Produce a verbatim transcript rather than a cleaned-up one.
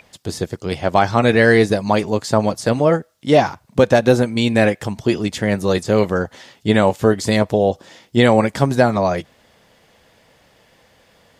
specifically. Have I hunted areas that might look somewhat similar? Yeah, but that doesn't mean that it completely translates over. You know, for example, you know, when it comes down to like